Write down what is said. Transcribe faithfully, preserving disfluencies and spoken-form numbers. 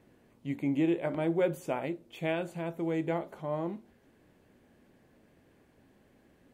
You can get it at my website, chaz hathaway dot com.